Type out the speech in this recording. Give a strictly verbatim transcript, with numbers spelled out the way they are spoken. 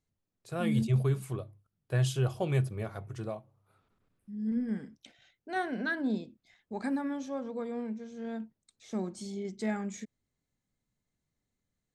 相当于已经嗯恢复了，但是后面怎么样还不知道。嗯，那那你，我看他们说，如果用就是手机这样去。